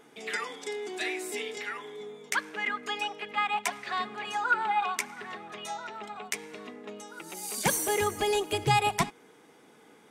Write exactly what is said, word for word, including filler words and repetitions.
blink करे